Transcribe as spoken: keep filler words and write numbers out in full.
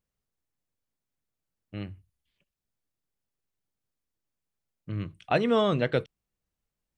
음. 음. 아니면 약간